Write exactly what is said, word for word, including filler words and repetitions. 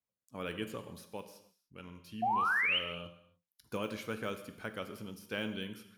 Aber da geht es auch um Spots. Wenn ein Team, das äh, deutlich schwächer als die Packers ist in den Standings,